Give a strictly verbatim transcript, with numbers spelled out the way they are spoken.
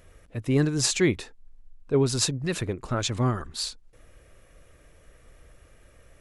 At the end of the street, there was a significant clash of arms.